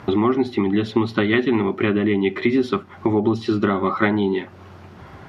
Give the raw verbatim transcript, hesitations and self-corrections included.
возможностями для самостоятельного преодоления кризисов в области здравоохранения.